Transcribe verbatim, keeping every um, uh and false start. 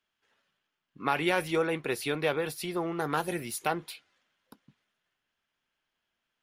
María dio la impresión de haber sido una madre distante.